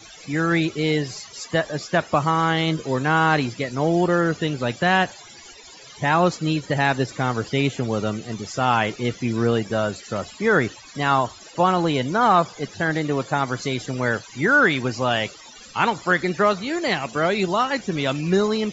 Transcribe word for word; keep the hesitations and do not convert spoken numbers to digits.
Fury is ste- a step behind or not. He's getting older, things like that. Callis needs to have this conversation with him and decide if he really does trust Fury. Now, funnily enough, it turned into a conversation where Fury was like, I don't freaking trust you now, bro. You lied to me a million